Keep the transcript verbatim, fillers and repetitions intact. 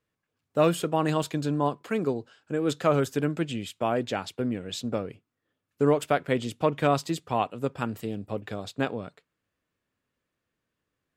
The hosts were Barney Hoskins and Mark Pringle, and it was co-hosted and produced by Jasper Murison Bowie. The Rocks Back Pages podcast is part of the Pantheon Podcast Network.